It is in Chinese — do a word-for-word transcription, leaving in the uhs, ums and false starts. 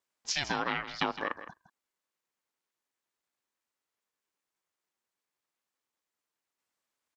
记得还是比较难的。